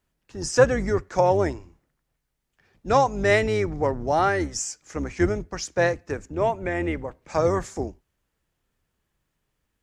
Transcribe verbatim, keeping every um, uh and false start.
Consider your calling. Not many were wise from a human perspective. Not many were powerful.